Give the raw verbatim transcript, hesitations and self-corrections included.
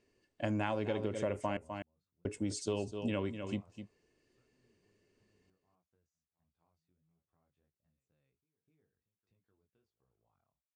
and now they got to go try to find, find, which we still, you know, we keep, keep